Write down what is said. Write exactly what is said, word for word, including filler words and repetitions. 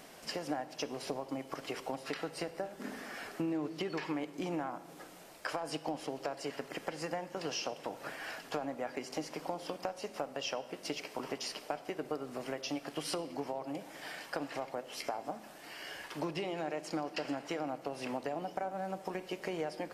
Вие знаете, че гласувахме и против Конституцията. Не отидохме и на квази-консултациите при президента, защото това не бяха истински консултации, това беше опит всички политически партии да бъдат въвлечени като съотговорни към това, което става. Години наред сме алтернатива на този модел на правене на политика и аз ми